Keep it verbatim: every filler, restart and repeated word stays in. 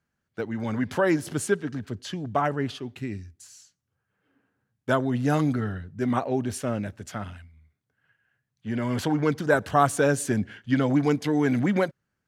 that we wanted. We prayed specifically for two biracial kids that were younger than my oldest son at the time. You know, and so we went through that process, and, you know, we went through and we went